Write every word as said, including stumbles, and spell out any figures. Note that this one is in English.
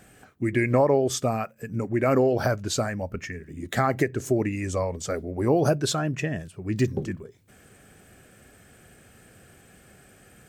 We do not all start, we don't all have the same opportunity. You can't get to forty years old and say, well, we all had the same chance, but we didn't, did we?